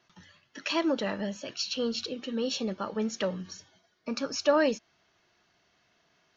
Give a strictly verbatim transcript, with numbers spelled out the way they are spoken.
The camel drivers exchanged information about windstorms and told stories.